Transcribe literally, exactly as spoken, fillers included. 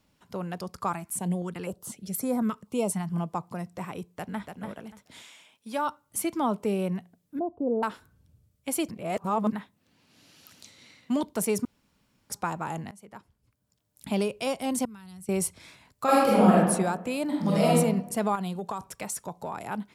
tunnetut karitsanuudelit. Ja siihen mä tiesin, että mun on pakko nyt tehdä itse ne nuudelit. Ja sit me oltiin mökillä ja sit ne. Mutta siis kaksi päivää ennen sitä. Eli ensimmäinen siis kaikki nuudelit syötiin, mutta ensin se vaan niinku katkesi koko ajan.